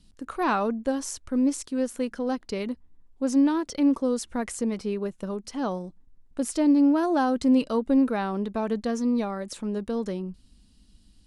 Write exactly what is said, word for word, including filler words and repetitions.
The crowd, thus promiscuously collected, was not in close proximity with the hotel, but standing well out in the open ground about a dozen yards from the building.